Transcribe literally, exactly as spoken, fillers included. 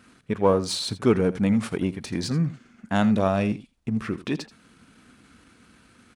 It was a good opening for egotism, and I improved it.